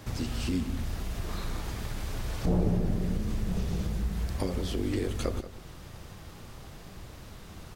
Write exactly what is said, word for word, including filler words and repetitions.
دیگه آرزوی قبل